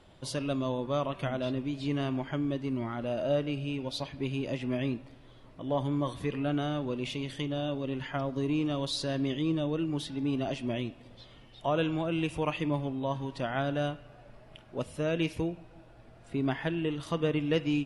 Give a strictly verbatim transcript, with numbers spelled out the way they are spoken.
وسلم وبارك على نبينا محمد وعلى آله وصحبه أجمعين. اللهم اغفر لنا ولشيخنا وللحاضرين والسامعين والمسلمين أجمعين. قال المؤلف رحمه الله تعالى: والثالث في محل الخبر الذي